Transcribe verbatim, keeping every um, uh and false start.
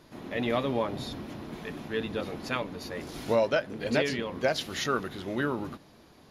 any other ones, it really doesn't sound the same. Well, that and that's, that's for sure, because when we were